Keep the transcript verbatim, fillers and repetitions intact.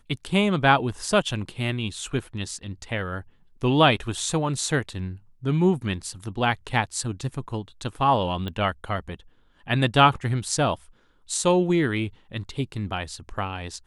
It came about with such uncanny swiftness and terror. The light was so uncertain, the movements of the black cat so difficult to follow on the dark carpet, and the doctor himself so weary and taken by surprise.